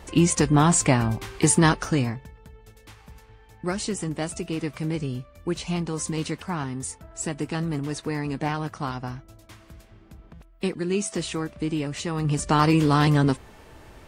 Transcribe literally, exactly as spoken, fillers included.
east of Moscow, is not clear. Russia's investigative committee, which handles major crimes, said the gunman was wearing a balaclava. It released a short video showing his body lying on the